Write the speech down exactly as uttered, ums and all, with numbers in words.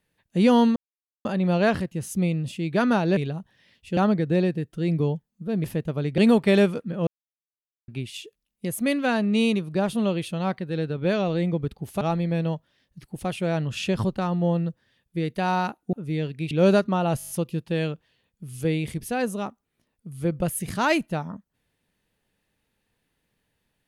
היום אני מארח את יסמין, שהיא גם מהלהילה, שגם מגדלת את רינגו ומיפת, אבל היא רינגו כלב מאוד רגיש. יסמין ואני נפגשנו לראשונה כדי לדבר על רינגו בתקופה רע ממנו, בתקופה שהוא היה נושך אותה המון, והיא הייתה, והיא הרגישה, לא יודעת מה לעשות יותר, והיא חיפשה עזרה. ובשיחה איתה,